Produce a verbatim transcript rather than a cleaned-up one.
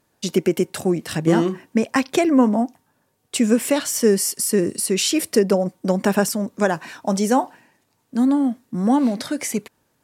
J'étais pétée de trouille, très bien. Mmh. Mais à quel moment tu veux faire ce, ce, ce shift dans, dans ta façon, voilà, en disant, non, non, moi, mon truc, c'est